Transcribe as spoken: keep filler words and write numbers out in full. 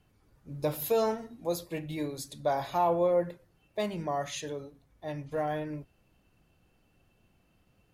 The film was produced by Howard, Penny Marshall and Brian.